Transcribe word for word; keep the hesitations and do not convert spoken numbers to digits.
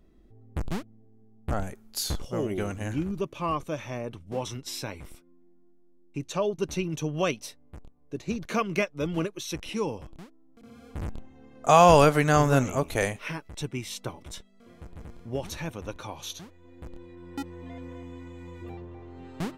Right, where are we going here? Paul knew the path ahead wasn't safe. He told the team to wait, that he'd come get them when it was secure. Oh, every now and then, okay. Had to be stopped, whatever the cost.